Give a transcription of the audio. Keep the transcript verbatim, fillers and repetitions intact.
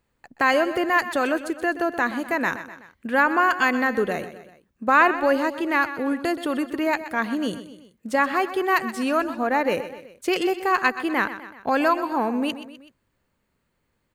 ᱛᱟᱭᱚᱢ ᱛᱮᱱᱟᱜ ᱪᱚᱞᱚᱛ ᱪᱤᱛᱟᱹᱨ ᱫᱚ ᱛᱟᱦᱮᱸ ᱠᱟᱱᱟ ᱰᱨᱟᱢᱟ ᱟᱱᱱᱟᱫᱩᱨᱟᱭ, ᱵᱟᱨ ᱵᱚᱭᱦᱟ ᱠᱤᱱᱟᱜ ᱩᱞᱴᱟᱹ ᱪᱩᱨᱤᱛ ᱨᱮᱭᱟᱜ ᱠᱟᱹᱦᱱᱤ ᱡᱟᱦᱟᱸᱭ ᱠᱤᱱᱟᱜ ᱡᱤᱭᱚᱱ ᱦᱚᱨᱟ ᱨᱮ ᱪᱮᱫ ᱞᱮᱠᱟ ᱟᱹᱠᱤᱱᱟᱜ ᱚᱞᱚᱝ ᱦᱚᱸ ᱢᱤᱫ